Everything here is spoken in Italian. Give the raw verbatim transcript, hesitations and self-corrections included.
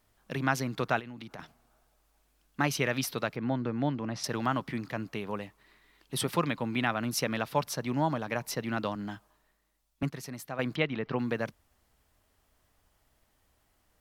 rimase in totale nudità. Mai si era visto da che mondo è mondo un essere umano più incantevole. Le sue forme combinavano insieme la forza di un uomo e la grazia di una donna. Mentre se ne stava in piedi, le trombe d'artiglieria